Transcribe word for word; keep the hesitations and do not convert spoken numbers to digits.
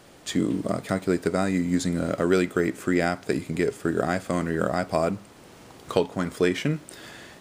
to uh, calculate the value using a, a really great free app that you can get for your iPhone or your iPod called Coinflation.